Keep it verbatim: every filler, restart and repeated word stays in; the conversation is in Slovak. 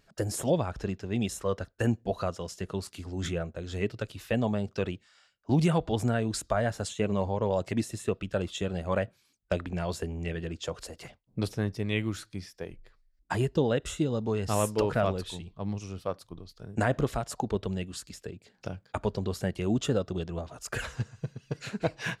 ten Slovák, ktorý to vymyslel, tak ten pochádzal z Tekovských Lužian, takže je to taký fenomén, ktorý ľudia ho poznajú, spája sa s Čiernou horou, ale keby ste si ho pýtali v Čiernej hore, tak by naozaj nevedeli, čo chcete. Dostanete negušský steak. A je to lepšie, lebo je stokrát lepší. A možno, že facku dostanete. Najprv facku, potom negušský steak. Tak. A potom dostanete účet a to bude druhá facka.